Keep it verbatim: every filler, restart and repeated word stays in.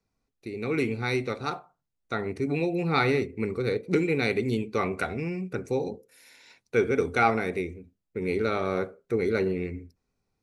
thì nối liền hai tòa tháp tầng thứ bốn mươi mốt bốn mươi hai ấy, mình có thể đứng trên này để nhìn toàn cảnh thành phố từ cái độ cao này. Thì tôi nghĩ là tôi nghĩ là